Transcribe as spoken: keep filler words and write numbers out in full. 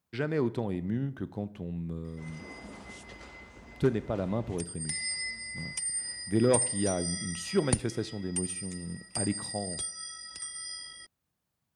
Jamais autant ému que quand on me tenait pas la main pour être ému. Voilà. Dès lors qu'il y a une, une surmanifestation d'émotion à l'écran,